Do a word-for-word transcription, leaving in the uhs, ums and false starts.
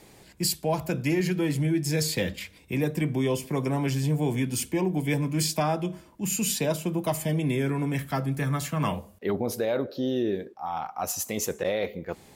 exporta desde dois mil e dezessete. Ele atribui aos programas desenvolvidos pelo governo do estado o sucesso do café mineiro no mercado internacional. Eu considero que a assistência técnica,